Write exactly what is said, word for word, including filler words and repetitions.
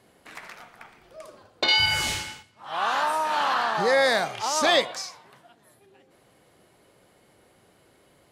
Yeah, six.